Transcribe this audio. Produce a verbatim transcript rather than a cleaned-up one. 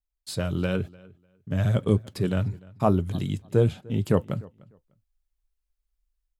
celler med upp till en halv liter i kroppen.